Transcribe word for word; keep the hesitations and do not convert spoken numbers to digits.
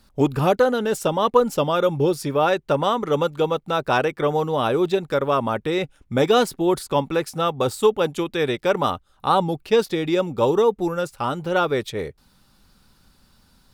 ઉદ્ઘાટન અને સમાપન સમારંભો સિવાય તમામ રમતગમતના કાર્યક્રમોનું આયોજન કરવા માટે મેગા સ્પોર્ટ્સ કોમ્પ્લેક્સના બસો પંચોતેર એકરમાં આ મુખ્ય સ્ટેડિયમ ગૌરવપૂર્ણ સ્થાન ધરાવે છે.